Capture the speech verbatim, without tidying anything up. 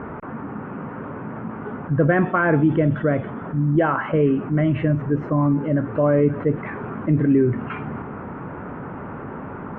The Vampire Weekend track "Ya Hey" mentions this song in a poetic interlude.